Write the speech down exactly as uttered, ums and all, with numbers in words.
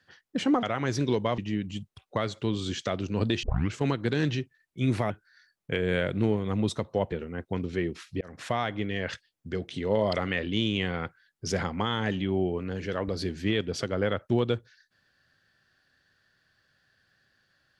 é chamado Pará, mas englobava de, de quase todos os estados nordestinos. Foi uma grande invasão é, no, na música pop, né? Quando veio, vieram Fagner, Belchior, Amelinha, Zé Ramalho, né? Geraldo Azevedo, essa galera toda.